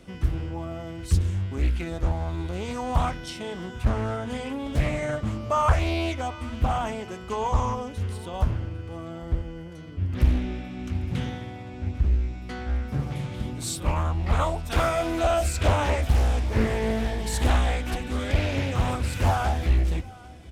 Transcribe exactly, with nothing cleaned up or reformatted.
was. We could only watch him turning there, buried up by the ghosts of birds. The storm will turn the sky to gray, sky to gray, or sky